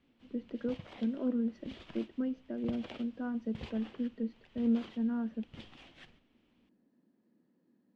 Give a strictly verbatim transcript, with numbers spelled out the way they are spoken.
grupp on oluliselt, kuid mõistav ja spontaanset kiitust emotsionaalselt.